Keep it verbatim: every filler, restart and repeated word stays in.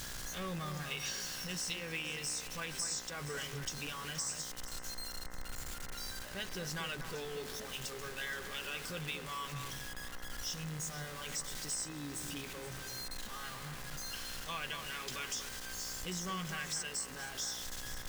Oh my, this theory is quite stubborn, to be honest. Bet there's not a gold point over there, but I could be wrong. Shinfire likes to deceive people. I don't know. Oh, I don't know, but his ROM hack says that